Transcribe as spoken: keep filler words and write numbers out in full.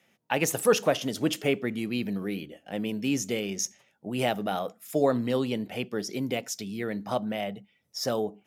I guess the first question is, which paper do you even read? I mean, these days we have about four million papers indexed a year in PubMed. So